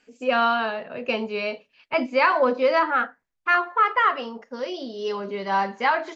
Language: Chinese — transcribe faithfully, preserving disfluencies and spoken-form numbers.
行，我感觉，哎，只要我觉得哈，它画大饼可以，我觉得只要是